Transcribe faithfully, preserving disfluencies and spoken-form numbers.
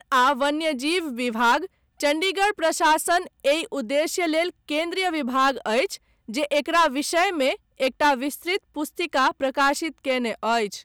आ वन्यजीव विभाग, चण्डीगढ़ प्रशासन एहि उद्देश्य लेल केन्द्रीय विभाग अछि जे एकरा विषयमे एकटा विस्तृत पुस्तिका प्रकाशित कयने अछि।